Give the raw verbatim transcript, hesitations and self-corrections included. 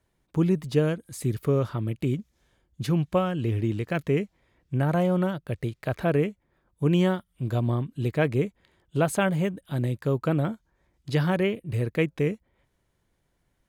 ᱯᱩᱞᱤᱛᱡᱟᱨ ᱥᱤᱨᱯᱷᱟᱹ ᱦᱟᱢᱮᱴᱤᱡ ᱡᱷᱩᱢᱯᱟᱹ ᱞᱟᱦᱤᱲᱤ ᱞᱮᱠᱟᱛᱮ ᱱᱟᱨᱟᱭᱚᱱᱟᱜ ᱠᱟᱹᱴᱤᱡ ᱠᱟᱛᱷᱟᱨᱮ ᱩᱱᱤᱭᱟᱜ ᱜᱟᱢᱟᱢ ᱞᱮᱠᱟᱜᱮ ᱞᱟᱥᱟᱬᱦᱮᱫ ᱟᱹᱱᱟᱹᱭᱠᱟᱹᱣ ᱠᱟᱱᱟ, ᱡᱟᱦᱟᱸᱨᱮ ᱰᱷᱮᱨᱠᱟᱭᱛᱮ